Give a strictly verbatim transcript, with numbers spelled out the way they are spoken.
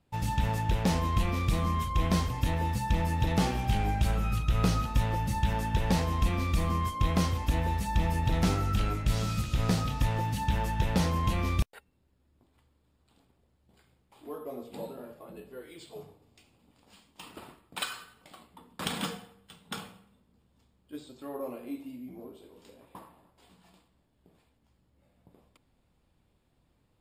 Work on this welder, I find it very useful. Just to throw it on an A T V motorcycle jack.